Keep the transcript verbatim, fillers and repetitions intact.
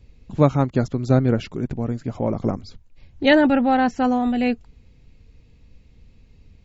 va hamkasbim Zamira Shukur e'tiboringizga havola qilamiz. Yana bir bor assalomu alaykum.